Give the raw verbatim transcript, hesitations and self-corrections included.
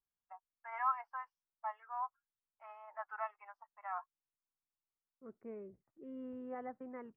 Pero eso es algo eh, natural que no se esperaba. Ok. Y a la final,